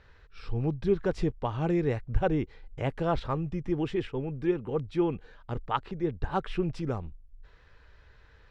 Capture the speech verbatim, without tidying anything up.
সমুদ্রের কাছে পাহাড়ের একধারে একা শান্তিতে বসে সমুদ্রের গর্জন আর পাখিদের ডাক শুনছিলাম।